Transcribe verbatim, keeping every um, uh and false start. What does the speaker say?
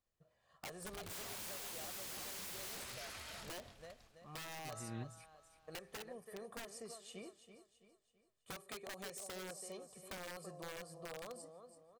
Às vezes eu me desafiava, né? né? Mas uhum. eu lembro que teve um filme que eu assisti, que eu fiquei com receio assim, que foi o onze do onze do onze,